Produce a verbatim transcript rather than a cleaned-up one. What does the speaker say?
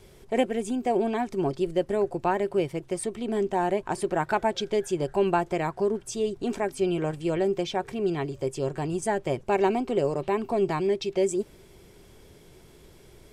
reprezintă un alt motiv de preocupare cu efecte suplimentare asupra capacității de combatere a corupției, infracțiunilor violente și a criminalității organizate. Parlamentul European condamnă, citez,